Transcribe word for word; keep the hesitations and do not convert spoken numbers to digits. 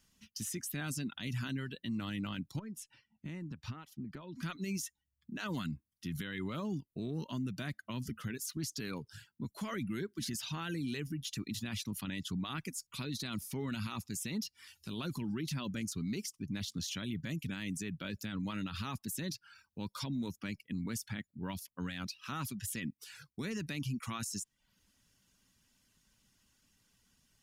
to six thousand eight hundred ninety-nine points. And apart from the gold companies, no one did very well, all on the back of the Credit Suisse deal. Macquarie Group, which is highly leveraged to international financial markets, closed down four point five percent. The local retail banks were mixed, with National Australia Bank and A N Z both down one point five percent, while Commonwealth Bank and Westpac were off around half a percent. Where the banking crisis